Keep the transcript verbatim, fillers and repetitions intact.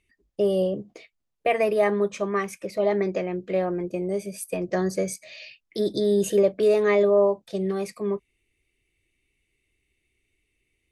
eh, perdería mucho más que solamente el empleo, ¿me entiendes? Este, entonces, y, y si le piden algo que no es como